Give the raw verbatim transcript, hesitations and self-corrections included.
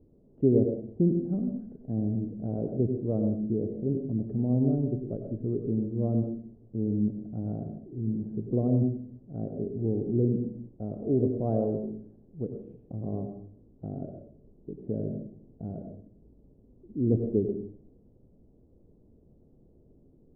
G S hint task, and uh, this runs G S hint on the command line, just like you saw it being run in, uh, in Sublime. Uh, it will link uh, all the files which are uh, which are uh, listed